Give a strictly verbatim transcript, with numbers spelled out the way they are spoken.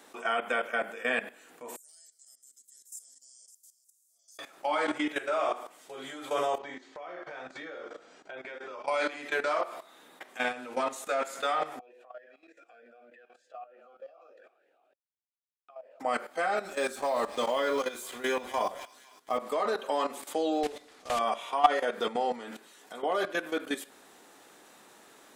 add that at the end. For oil heated up, we'll use one of these fry pans here and get the oil heated up, and once that's done, we'll fry these and then get started with everything. My pan is hot, the oil is real hot. I've got it on full uh, high at the moment, and what I did with this